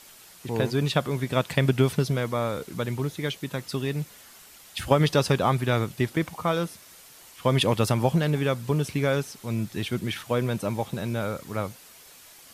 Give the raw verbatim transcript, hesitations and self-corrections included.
Ich mhm. persönlich habe irgendwie gerade kein Bedürfnis mehr, über, über den Bundesligaspieltag zu reden. Ich freue mich, dass heute Abend wieder D F B-Pokal ist. Ich freue mich auch, dass am Wochenende wieder Bundesliga ist. Und ich würde mich freuen, wenn es am Wochenende oder